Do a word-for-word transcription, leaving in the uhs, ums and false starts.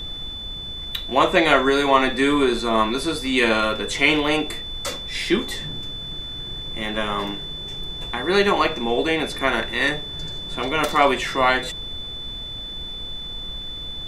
One thing I really want to do is um, this is the uh, the chain link chute, and um, I really don't like the molding. It's kind of eh, so I'm gonna probably try to